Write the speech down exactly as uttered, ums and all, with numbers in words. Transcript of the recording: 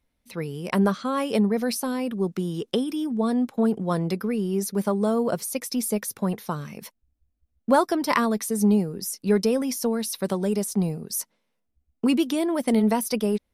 three, and the high in Riverside will be eighty-one point one degrees with a low of sixty-six point five. Welcome to Alex's News, your daily source for the latest news. We begin with an investigation